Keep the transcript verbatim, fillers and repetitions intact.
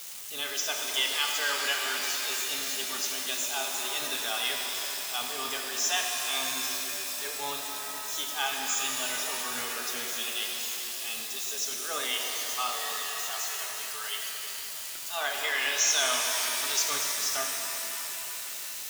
in every step of the game, after whatever is in the keyboard string gets added to the index value, um, it will get reset and it won't keep adding the same letters over and over to infinity. And if this would really compile a little bit faster, that would be great. Alright, here it is. So I'm just going to start